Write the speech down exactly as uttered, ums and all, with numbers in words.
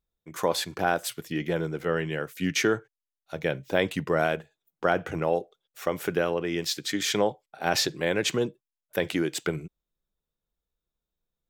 crossing paths with you again in the very near future. Again, thank you, Brad. Brad Pinault from Fidelity Institutional Asset Management. Thank you. It's been